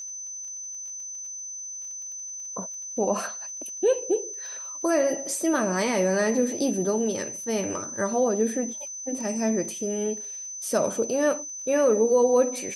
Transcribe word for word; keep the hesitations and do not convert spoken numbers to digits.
我我感觉喜马拉雅原来就是一直都免费嘛，然后我就是最近才开始听小说，因为因为如果我只